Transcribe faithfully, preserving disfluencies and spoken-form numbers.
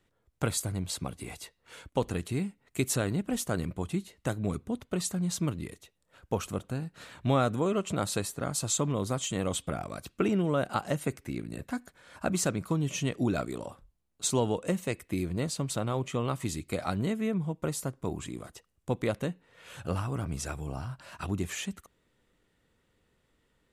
prestanem smrdieť. Po tretie, keď sa aj neprestanem potiť, tak môj pot prestane smrdieť. Po štvrté, moja dvojročná sestra sa so mnou začne rozprávať plynule a efektívne, tak, aby sa mi konečne uľavilo. Slovo efektívne som sa naučil na fyzike a neviem ho prestať používať. Po piate, Laura mi zavolá a bude všetko